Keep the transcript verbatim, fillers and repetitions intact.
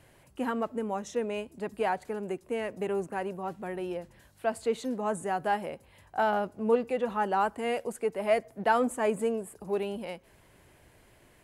कि हम अपने माशरे में, जबकि आजकल हम देखते हैं बेरोज़गारी बहुत बढ़ रही है, फ्रस्ट्रेशन बहुत ज़्यादा है, आ, मुल्क के जो हालात हैं उसके तहत डाउन साइजिंग हो रही हैं,